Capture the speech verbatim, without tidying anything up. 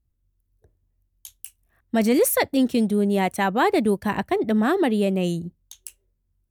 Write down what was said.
Majalisar Ɗinkin Duniya ta ba da doka a kan ɗumamar yanayi.